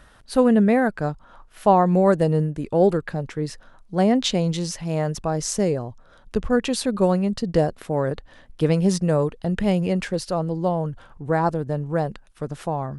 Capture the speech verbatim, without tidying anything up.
So in America, far more than in the older countries, land changes hands by sale, the purchaser going into debt for it, giving his note, and paying interest on the loan rather than rent for the farm.